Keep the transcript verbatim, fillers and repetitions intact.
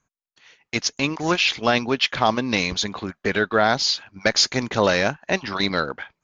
Its English language common names include bittergrass, Mexican calea, and dreamherb.